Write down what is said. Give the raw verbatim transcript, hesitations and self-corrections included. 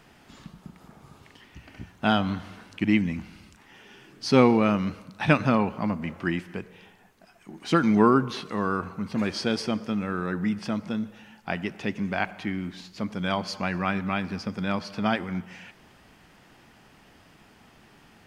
Um, good evening. So um, I don't know, I'm going to be brief, but certain words, or when somebody says something or I read something, I get taken back to something else. My mind reminds me of something else. Tonight when